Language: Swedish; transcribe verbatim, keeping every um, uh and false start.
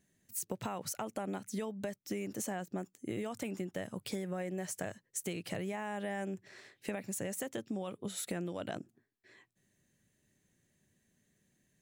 på paus. Allt annat, jobbet, det är inte så här att man, jag tänkte inte, okej, okay, vad är nästa steg i karriären? För jag verkligen säger, jag sätter ett mål och så ska jag nå den.